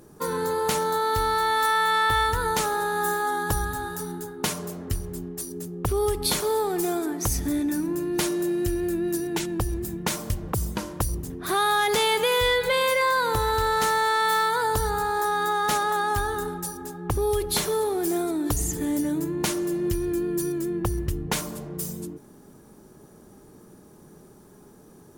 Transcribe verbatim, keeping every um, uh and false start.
पूछो ना सनम हाले दिल मेरा, पूछो ना सनम।